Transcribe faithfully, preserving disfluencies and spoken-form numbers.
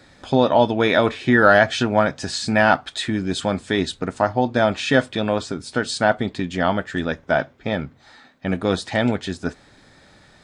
pull it all the way out here, I actually want it to snap to this one face. But if I hold down shift, you'll notice that it starts snapping to geometry like that pin. And it goes ten, which is the